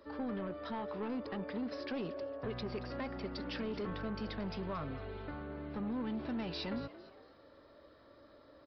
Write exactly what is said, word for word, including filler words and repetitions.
corner of Park Road and Kloof Street, which is expected to trade in twenty twenty-one. For more information,